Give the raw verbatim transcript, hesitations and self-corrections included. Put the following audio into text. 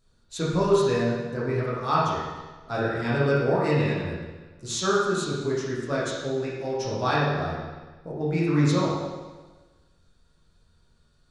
Suppose then that we have an object, either animate or inanimate, the surface of which reflects only ultraviolet light. What will be the result?